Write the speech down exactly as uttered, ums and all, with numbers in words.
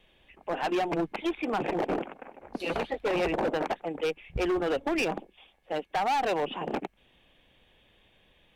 pues había muchísima gente. Yo no sé si había visto tanta gente el uno de junio. O sea, estaba a rebosar.